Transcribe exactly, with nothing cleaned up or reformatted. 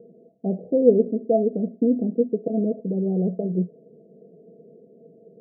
Après, si c'est avec un SMIC, on peut se permettre d'aller à la salle de